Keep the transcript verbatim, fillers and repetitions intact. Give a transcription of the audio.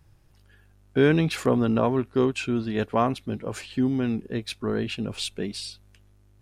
Earnings from the novel go to the advancement of human exploration of space.